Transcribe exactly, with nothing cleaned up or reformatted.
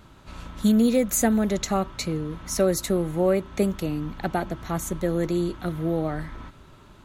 He needed someone to talk to so as to avoid thinking about the possibility of war.